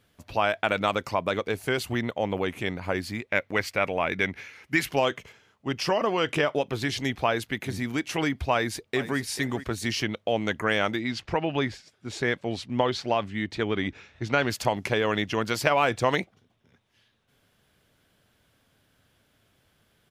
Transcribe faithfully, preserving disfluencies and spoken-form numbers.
play at another club. They got their first win on the weekend, Hazy, at West Adelaide. And this bloke, we're trying to work out what position he plays because he literally plays every single position on the ground. He's probably the Sampl's most loved utility. His name is Tom Keogh and he joins us. How are you, Tommy?